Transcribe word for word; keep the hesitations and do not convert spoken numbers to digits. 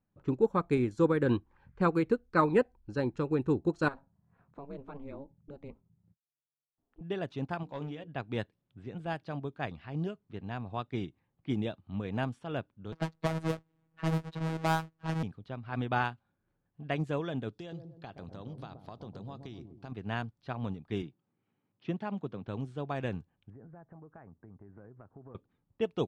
Trung Quốc Hoa Kỳ Joe Biden theo nghi thức cao nhất dành cho nguyên thủ quốc gia. Phóng viên Phan Hiếu đưa tin. Đây là chuyến thăm có ý nghĩa đặc biệt diễn ra trong bối cảnh hai nước Việt Nam và Hoa Kỳ kỷ niệm mười năm xác lập đối tác toàn diện hai nghìn không trăm hai mươi ba đến hai nghìn không trăm hai mươi ba, đánh dấu lần đầu tiên cả Tổng thống và Phó Tổng thống Hoa Kỳ thăm Việt Nam trong một nhiệm kỳ. Chuyến thăm của Tổng thống Joe Biden diễn ra trong bối cảnh tình thế giới và khu vực tiếp tục